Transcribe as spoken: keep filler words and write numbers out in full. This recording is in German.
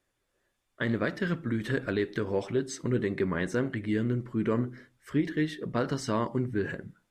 Eine weitere Blüte erlebte Rochlitz unter den gemeinsam regierenden Brüdern Friedrich, Balthasar und Wilhelm.